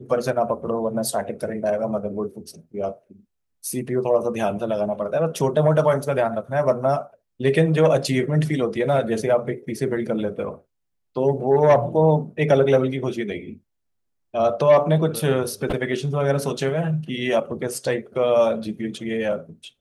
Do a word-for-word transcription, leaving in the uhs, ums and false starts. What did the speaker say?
ऊपर से ना पकड़ो वरना स्टैटिक करंट आएगा, मदरबोर्ड फूक सकती है आपकी। सीपीयू थोड़ा सा ध्यान से लगाना पड़ता है, बस छोटे मोटे पॉइंट्स का ध्यान रखना है वरना। लेकिन जो अचीवमेंट फील होती है ना, जैसे आप एक पीसी बिल्ड कर लेते हो, तो वो आपको एक अलग लेवल की खुशी देगी। अ, तो आपने कुछ स्पेसिफिकेशंस वगैरह सोचे हुए हैं कि आपको किस टाइप का जीपीयू चाहिए या कुछ?